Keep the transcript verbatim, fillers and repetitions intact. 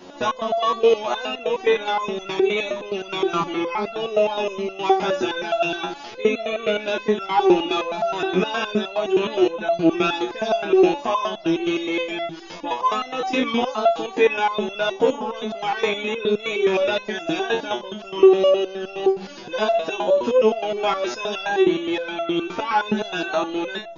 فقطه آل فرعون ليكون لهم عدوا وحزنا إن فرعون وهامان وجنودهما كانوا خاطئين. وقالت امرأة فرعون قرة عين لي ولك لا تقتلوه لا تقتلوه عسى أن ينفعنا أو